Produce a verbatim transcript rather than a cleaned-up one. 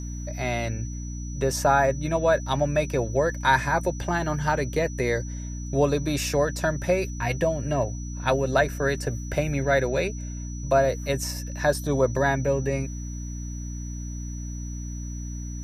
and decide, you know what, I'm gonna make it work. I have a plan on how to get there. Will it be short-term pay? I don't know. I would like for it to pay me right away, but it's has to do with brand building.